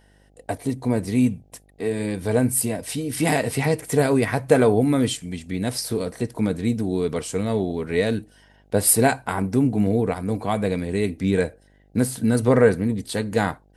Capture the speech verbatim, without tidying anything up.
اتلتيكو مدريد، آه، فالنسيا، في في في حاجات كتيره قوي، حتى لو هم مش مش بينافسوا اتلتيكو مدريد وبرشلونه والريال. بس لا، عندهم جمهور، عندهم قاعده جماهيريه كبيره. الناس الناس بره يا زميلي بتشجع